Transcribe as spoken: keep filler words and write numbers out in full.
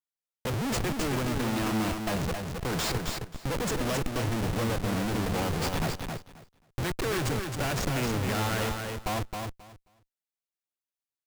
But who Victor Wembanyama as a person? What was it like for him to grow up in the middle of all this hype? Victor is a fascinating guy.